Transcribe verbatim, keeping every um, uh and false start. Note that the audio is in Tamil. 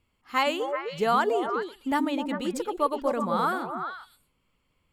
Hi jolly! நாம இன்னைக்கு பீச்சுக்கு போக போறோமா?